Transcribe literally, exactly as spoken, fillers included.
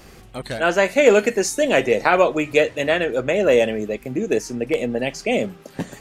Okay. And I was like, hey, look at this thing I did. How about we get an enemy, a melee enemy that can do this in the, in the next game?